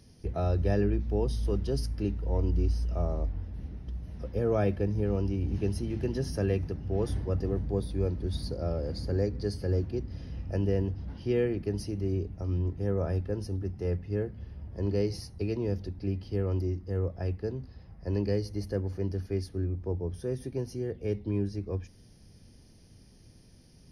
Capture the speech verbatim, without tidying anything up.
uh, gallery post. So just click on this uh, arrow icon here on the, you can see you can just select the post, whatever post you want to uh, select, just select it. And then here you can see the um, arrow icon, simply tap here, and guys again you have to click here on the arrow icon, and then guys this type of interface will be pop up. So as you can see here, add music option.